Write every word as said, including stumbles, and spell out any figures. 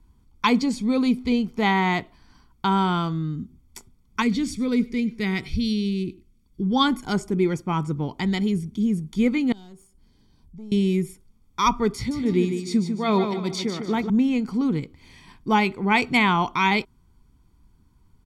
I just really think that, um, I just really think that he wants us to be responsible, and that he's, he's giving us these opportunities to, to grow, grow and mature, mature, like me included. Like right now, I